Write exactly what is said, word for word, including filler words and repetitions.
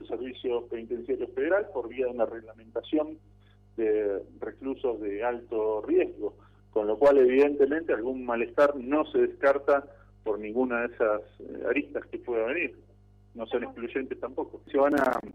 el Servicio Penitenciario Federal por vía de una reglamentación de reclusos de alto riesgo, con lo cual evidentemente algún malestar no se descarta por ninguna de esas aristas que pueda venir, no son excluyentes tampoco. Se van a